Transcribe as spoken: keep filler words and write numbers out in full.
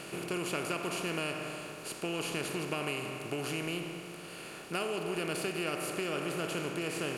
ktorú však započneme spoločne službami Božími. Na úvod budeme sedieť spievať vyznačenú pieseň